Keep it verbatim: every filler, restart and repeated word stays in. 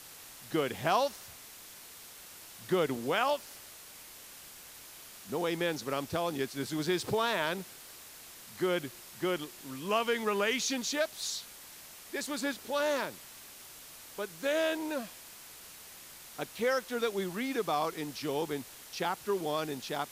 good health, good wealth. No amens, but I'm telling you, this was his plan. Good, good, loving relationships. This was his plan. But then a character that we read about in Job in chapter one and chapter